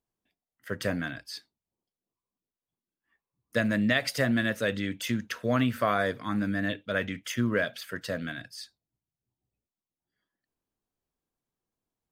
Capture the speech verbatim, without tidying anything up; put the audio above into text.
for ten minutes. Then the next ten minutes, I do two twenty-five on the minute, but I do two reps for ten minutes.